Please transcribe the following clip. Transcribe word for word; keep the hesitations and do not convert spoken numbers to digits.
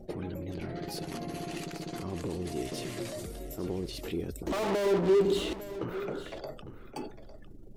Больно мне нравится. Обалдеть. Обалдеть приятно. Обалдеть.